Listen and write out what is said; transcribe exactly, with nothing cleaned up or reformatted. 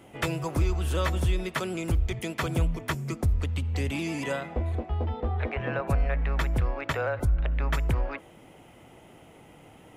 Tengo huevos ojos y mi caninute te encañan con tu petiterira. I get it, I wanna do it, do it, uh, I do it, do it.